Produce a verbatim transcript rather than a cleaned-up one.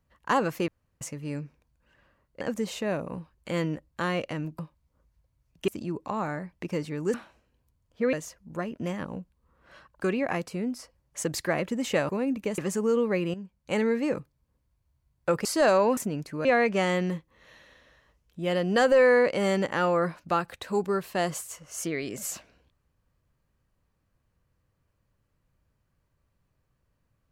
I have a favor to ask of you. Of the show, and I am guess that you are because you're listening. Here we go right now. Go to your iTunes, subscribe to the show. I'm going to guess give us a little rating and a review. Okay, so listening to it, we are again. Yet another in our Boktoberfest series.